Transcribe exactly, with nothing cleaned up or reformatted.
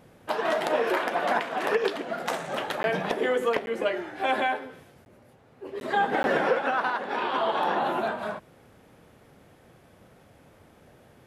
And he was like, he was like,